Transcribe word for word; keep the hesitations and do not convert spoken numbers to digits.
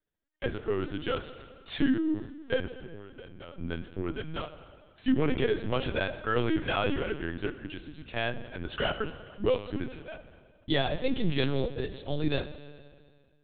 as opposed to just two, then four, then none, and then four, then none. So you want to get as much of that early value out of your exert purchase as you can, and the scrappers are well suited to that. Yeah, I think in general, it's only that